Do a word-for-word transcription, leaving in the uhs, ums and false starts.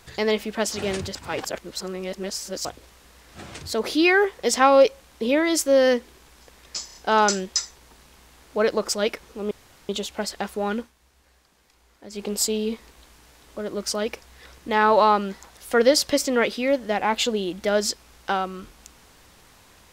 and then if you press it again, it just probably starts with something that missed. That's fine. So here is how it. Here is the um what it looks like. Let me, let me just press F one. As you can see, what it looks like. Now, um, for this piston right here, that actually does um